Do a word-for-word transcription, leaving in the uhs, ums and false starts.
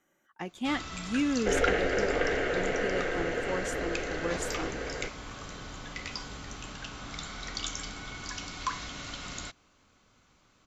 I can't use other people, manipulate them, force them, coerce them.